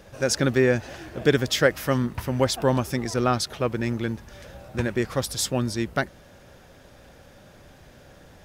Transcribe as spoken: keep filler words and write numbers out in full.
That's going to be a, a bit of a trek from, from West Brom, I think is the last club in England. Then it'll be across to Swansea, back